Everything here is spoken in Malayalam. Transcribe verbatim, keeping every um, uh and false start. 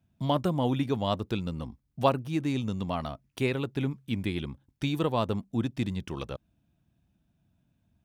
മതമൗലികവാദത്തിൽനിന്നും വർഗ്ഗീയതയിൽനിന്നുമാണ് കേരളത്തിലും ഇന്ത്യയിലും തീവ്രവാദം ഉരുത്തിരിഞ്ഞിട്ടുള്ളത്